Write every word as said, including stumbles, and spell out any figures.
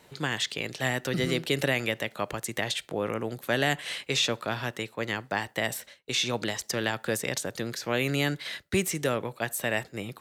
másként. Lehet, hogy uh-huh. egyébként rengeteg kapacitást spórolunk vele, és sokkal hatékonyabbá tesz, és jobb lesz tőle a közérzetünk. Szóval én ilyen pici dolgokat szeretnék,